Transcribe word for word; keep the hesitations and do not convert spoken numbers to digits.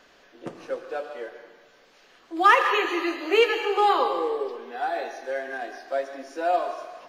You're getting choked up here. Why can't you just leave us alone? Oh, nice. Very nice. Feisty selves.